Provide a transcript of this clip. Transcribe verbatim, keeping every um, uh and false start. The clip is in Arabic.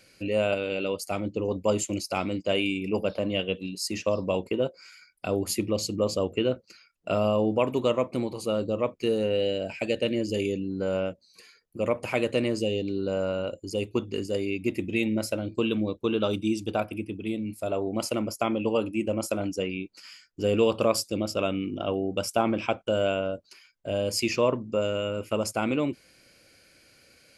اللي هي لو استعملت لغة بايثون، استعملت أي لغة تانية غير السي شارب أو كده، أو سي بلس بلس أو كده. آه وبرضو جربت متص... جربت آه، حاجة تانية زي ال... جربت حاجة تانية زي ال... زي كود زي جيت برين مثلا. كل م... كل الاي ديز بتاعت جيت برين، فلو مثلا بستعمل لغة جديدة مثلا زي زي لغة راست مثلا، او بستعمل حتى سي شارب، فبستعملهم